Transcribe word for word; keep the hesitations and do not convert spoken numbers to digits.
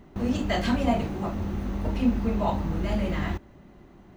เฮ้ยแต่ถ้ามีอะไรเดี๋ยวกูแบบก็พิมพ์คุยบอกกับมึงได้เลยนะ